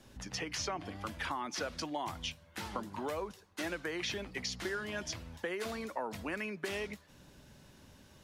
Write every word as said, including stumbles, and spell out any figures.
to take something from concept to launch. From growth, innovation, experience, failing, or winning big,